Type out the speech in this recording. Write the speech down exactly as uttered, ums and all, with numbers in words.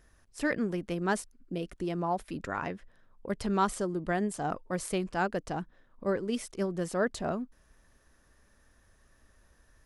Certainly they must make the Amalfi Drive, or Tommaso Lubrenza, or Saint Agata, or at least Il Deserto.